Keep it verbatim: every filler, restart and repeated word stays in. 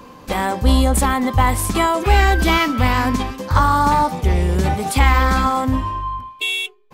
The wheels on the bus go round and round all through the town.